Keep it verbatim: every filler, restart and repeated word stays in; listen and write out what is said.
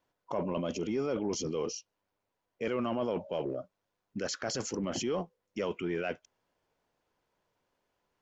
Com la majoria de glosadors, era un home del poble, d'escassa formació i autodidacta.